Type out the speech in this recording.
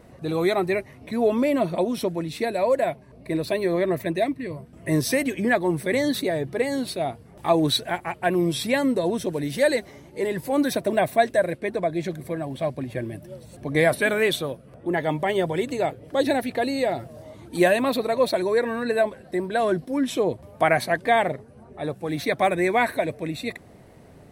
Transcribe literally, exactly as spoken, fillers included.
del gobierno anterior, que hubo menos abuso policial ahora que en los años de gobierno del Frente Amplio? ¿En serio? ¿Y una conferencia de prensa abus- a- a- anunciando abusos policiales? En el fondo es hasta una falta de respeto para aquellos que fueron abusados policialmente. Porque hacer de eso una campaña política, vayan a Fiscalía. Y además otra cosa, al gobierno no le da temblado el pulso para sacar a los policías, para dar de baja a los policías